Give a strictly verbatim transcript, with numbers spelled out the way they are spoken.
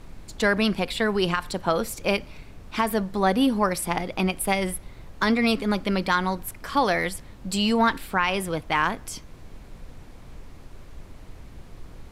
disturbing picture we have to post. It has a bloody horse head, and it says underneath in like the McDonald's colors, do you want fries with that?